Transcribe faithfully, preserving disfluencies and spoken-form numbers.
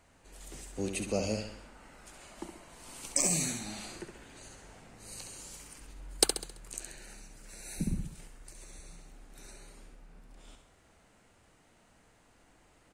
हो चुका है।